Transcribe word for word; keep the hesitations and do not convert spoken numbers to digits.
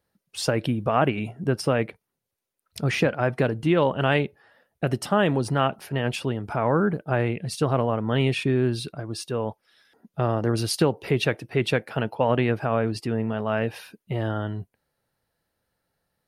psyche body that's like, oh shit, I've got a deal. And I, at the time, was not financially empowered. I, I still had a lot of money issues. I was still, uh, there was a still paycheck to paycheck kind of quality of how I was doing my life. And